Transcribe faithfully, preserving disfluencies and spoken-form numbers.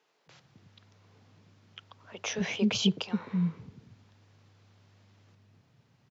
хочу фиксики